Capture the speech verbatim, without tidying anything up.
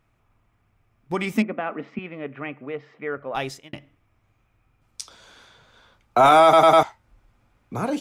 What do you think about receiving a drink with spherical ice in it? Uh, not a